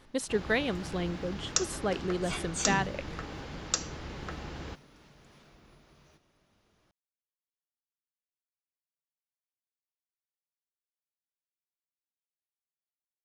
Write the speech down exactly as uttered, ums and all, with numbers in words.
Mister Graham's language was slightly less emphatic.